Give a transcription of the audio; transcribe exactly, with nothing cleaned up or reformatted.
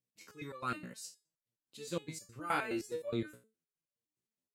clear aligners. Just don't be surprised if all your